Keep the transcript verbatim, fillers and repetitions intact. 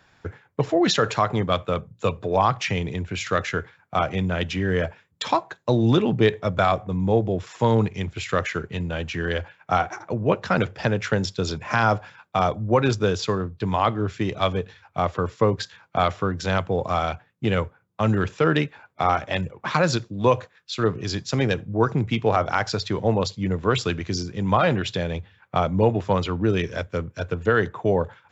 Before we start talking about the, the blockchain infrastructure uh, in Nigeria, talk a little bit about the mobile phone infrastructure in Nigeria. Uh, what kind of penetrance does it have? Uh, what is the sort of demography of it uh, for folks, uh, for example, uh, you know, under thirty? Uh, and how does it look? Sort of, is it something that working people have access to almost universally? Because in my understanding, uh, mobile phones are really at the at the very core